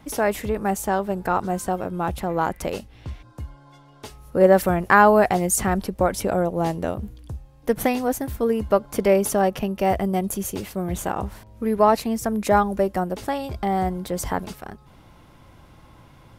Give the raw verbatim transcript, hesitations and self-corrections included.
So I treated myself and got myself a matcha latte. Waited for an hour and it's time to board to Orlando. The plane wasn't fully booked today, so I can get an empty seat for myself. Rewatching some John Wick on the plane and just having fun.